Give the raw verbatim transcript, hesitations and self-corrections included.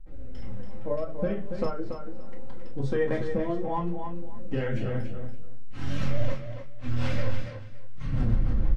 Alright, Pete, so, so we'll see you next time on Gary Show.